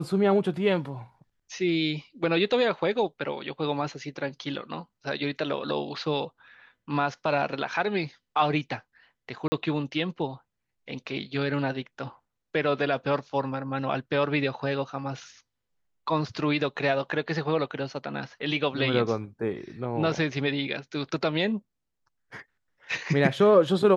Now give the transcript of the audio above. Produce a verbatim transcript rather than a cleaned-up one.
consumía mucho tiempo. Sí, bueno, yo todavía juego, pero yo juego más así tranquilo, ¿no? O sea, yo ahorita lo, lo uso más para relajarme. Ahorita, te juro que hubo un tiempo en que yo era un adicto, pero de la peor forma, hermano, al peor videojuego jamás construido, creado. Creo que ese juego lo creó Satanás, el League of No me lo Legends. conté, No sé no. si me digas, ¿tú, tú también? Mira, yo, yo solo